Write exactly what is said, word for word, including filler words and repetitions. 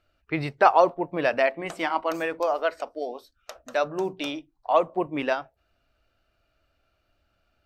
फिर जितना आउटपुट मिला दैट मीन्स यहाँ पर मेरे को अगर सपोज डब्ल्यू टी आउटपुट मिला